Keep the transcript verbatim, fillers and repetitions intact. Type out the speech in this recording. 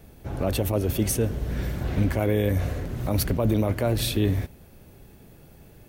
La acea fază fixă în care am scăpat din marcaj și